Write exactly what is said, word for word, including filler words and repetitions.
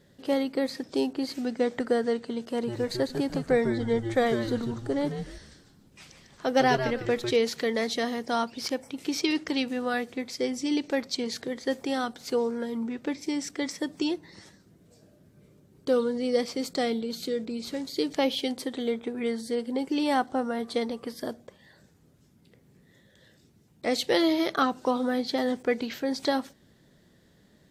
Carry कर सकती हैं, किसी भी गेट टुगेदर के लिए कैरी कर सकती हैं। तो फ्रेंड्स इन्हें ट्राई ज़रूर करें। अगर आप इन्हें परचेज़ करना चाहें तो आप इसे अपनी किसी भी करीबी मार्केट से इजीली परचेज़ कर सकती हैं। आप इसे ऑनलाइन भी परचेज़ कर सकती हैं। तो मज़ीद ऐसे स्टाइलिश डिसेंट सी फैशन से रिलेटेड वीडियोस देखने के लिए आप हमारे चैनल के साथ टच में रहें। आपको हमारे चैनल पर डिफरेंट स्टफ